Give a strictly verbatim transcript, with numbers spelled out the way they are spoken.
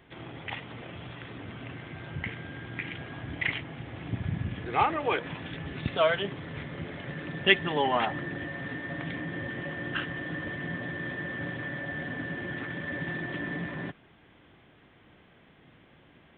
Is it on or what? It started. Takes a little while.